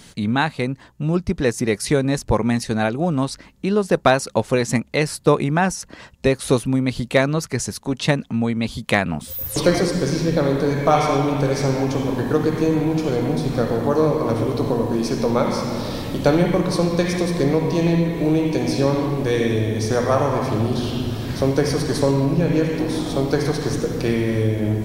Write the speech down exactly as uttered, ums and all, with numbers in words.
imagen, múltiples direcciones por mencionar algunos, y los de Paz ofrecen esto y más, textos muy mexicanos que se escuchan muy mexicanos. Los textos específicamente de Paz a mí me interesan mucho porque creo que tienen mucho de música, concuerdo en absoluto con lo que dice Tomás, y también porque son textos que no tienen una intención de cerrar o definir, son textos que son muy abiertos, son textos que, que